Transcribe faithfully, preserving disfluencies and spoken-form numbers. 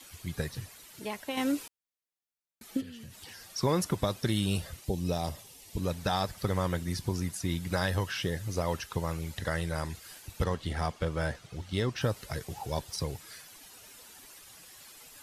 Vítajte. Ďakujem. Slovensko patrí podľa, podľa dát, ktoré máme k dispozícii, k najhoršie zaočkovaným krajinám proti há pé vé u dievčat aj u chlapcov.